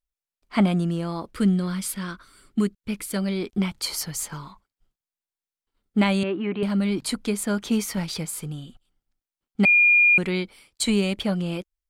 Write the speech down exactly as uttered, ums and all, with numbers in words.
하나님이여 분노하사 뭇 백성을 낮추소서. 나의 유리함을 주께서 계수하셨으니 나의 를 주의 병에